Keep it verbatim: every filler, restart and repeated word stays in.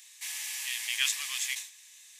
En mi caso lo consigo.